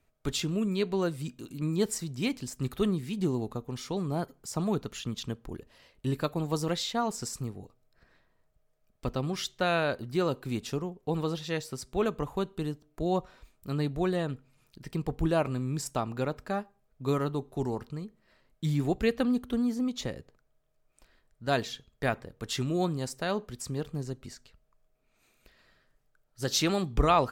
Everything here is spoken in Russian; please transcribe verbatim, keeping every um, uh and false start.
почему не было, ви- нет свидетельств, никто не видел его, как он шел на само это пшеничное поле, или как он возвращался с него. Потому что дело к вечеру, он возвращается с поля, проходит перед, по наиболее таким популярным местам городка, городок курортный, и его при этом никто не замечает. Дальше, пятое. Почему он не оставил предсмертной записки? Зачем он брал